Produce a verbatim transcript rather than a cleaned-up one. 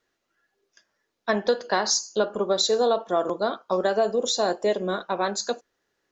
En tot cas, l'aprovació de la pròrroga haurà de dur-se a terme abans que finalitzi